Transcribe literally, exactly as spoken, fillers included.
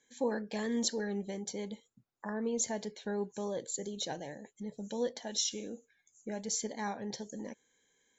Before guns were invented, armies had to throw bullets at each other, and if a bullet touched you, you had to sit out until the next.